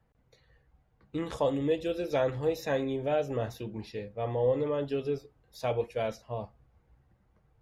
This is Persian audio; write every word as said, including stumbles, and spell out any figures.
این خانومه جز زنهای سنگین وزن محسوب میشه و مامان من جز سبک وزنها.